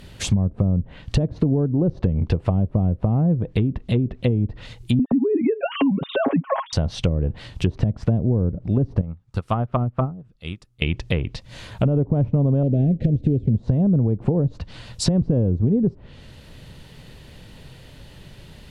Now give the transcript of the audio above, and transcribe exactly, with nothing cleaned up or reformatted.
Smartphone. Text the word listing to five five five, eight eight eight. Easy way to get the home selling process started. Just text that word listing to five five five, eight eight eight. Another question on the mailbag comes to us from Sam in Wake Forest. Sam says, we need to...